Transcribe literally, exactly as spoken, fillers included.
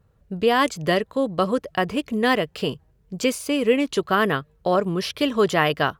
ब्याज दर को बहुत अधिक न रखें, जिससे ऋण चुकाना और मुश्किल हो जाएगा।